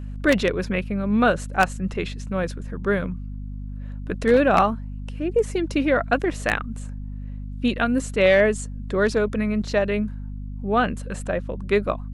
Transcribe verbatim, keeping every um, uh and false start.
Bridget was making a most ostentatious noise with her broom. But through it all, Katy seemed to hear other sounds. Feet on the stairs, doors opening and shutting, once a stifled giggle.